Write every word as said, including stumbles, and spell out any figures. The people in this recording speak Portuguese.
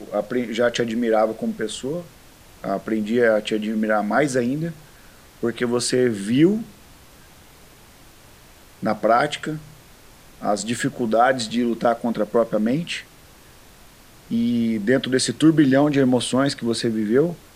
já te admirava como pessoa, aprendi a te admirar mais ainda, porque você viu na prática as dificuldades de lutar contra a própria mente, e dentro desse turbilhão de emoções que você viveu,